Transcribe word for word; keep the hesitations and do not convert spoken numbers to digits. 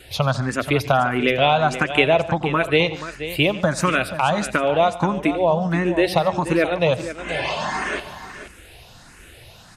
personas en esa fiesta ilegal hasta quedar poco más de cien personas. A esta hora continúa aún el desalojo. Celia Hernández.